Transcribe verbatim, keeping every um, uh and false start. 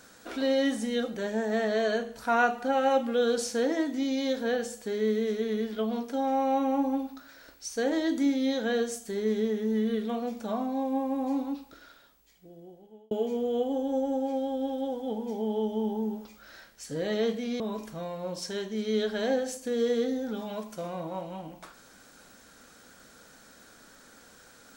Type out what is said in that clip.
Plaisir d'être à table, c'est d'y rester longtemps, c'est d'y rester longtemps. Oh, oh, oh, c'est d'y longtemps, c'est d'y rester longtemps.